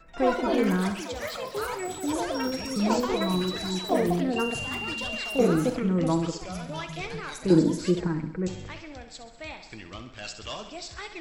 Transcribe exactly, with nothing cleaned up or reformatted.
可以复制吗？No longer. Students, we find. Click. I can run so fast. Can you run past the dog? Yes, I can.